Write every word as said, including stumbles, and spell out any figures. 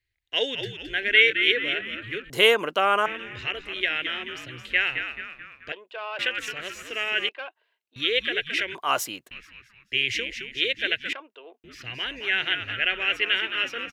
औध् नगरे एव युद्धे मृतानां भारतीयानां संख्या पञ्चाशत्सहस्राधिक एकलक्षम् आसीत्। तेषु एकलक्षं तु सामान्याः नगरवासिनः आसन्।